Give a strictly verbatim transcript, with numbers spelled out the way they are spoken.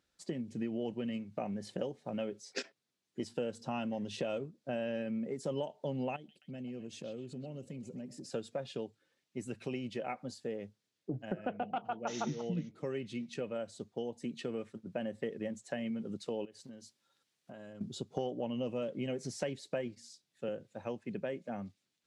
to the award-winning Ban This Filth. I know it's his first time on the show. Um, it's a lot unlike many other shows, and one of the things that makes it so special is the collegiate atmosphere, um, the way we all encourage each other, support each other for the benefit of the entertainment of the tour listeners, um, support one another. You know, it's a safe space for, for healthy debate, Dan.